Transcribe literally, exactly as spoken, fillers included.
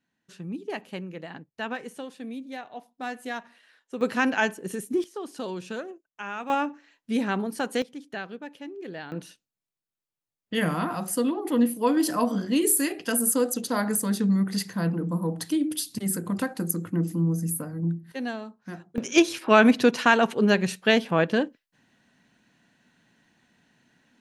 Social Media kennengelernt. Dabei ist Social Media oftmals ja so bekannt als es ist nicht so social, aber wir haben uns tatsächlich darüber kennengelernt. Ja, absolut. Und ich freue mich auch riesig, dass es heutzutage solche Möglichkeiten überhaupt gibt, diese Kontakte zu knüpfen, muss ich sagen. Genau. Ja. Und ich freue mich total auf unser Gespräch heute.